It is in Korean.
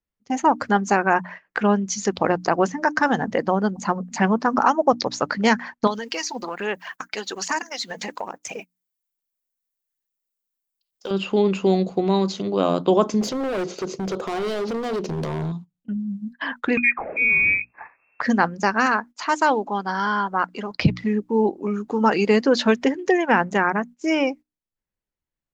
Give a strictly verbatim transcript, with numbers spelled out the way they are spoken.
해서 그 남자가 그런 짓을 벌였다고 생각하면 안 돼. 너는 잘, 잘못한 거 아무것도 없어. 그냥 너는 계속 너를 아껴주고 사랑해주면 될 것 같아. 진짜 좋은 조언 고마워, 친구야. 너 같은 친구가 있어서 진짜 다행이라는 생각이 든다. 음, 그리고 그 남자가 찾아오거나 막 이렇게 빌고 울고 막 이래도 절대 흔들리면 안 돼, 알았지?